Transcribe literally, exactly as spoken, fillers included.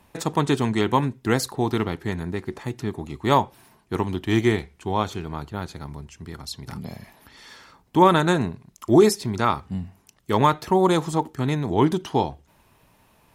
첫 번째 정규 앨범 드레스 코드를 발표했는데 그 타이틀곡이고요. 여러분들 되게 좋아하실 음악이라 제가 한번 준비해봤습니다. 네. 또 하나는 오에스티입니다. 음. 영화 트롤의 후속편인 월드 투어.